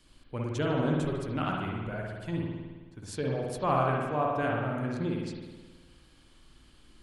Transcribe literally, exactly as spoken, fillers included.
When the gentleman took to knocking, back he came, to the same old spot, and flopped down on his knees.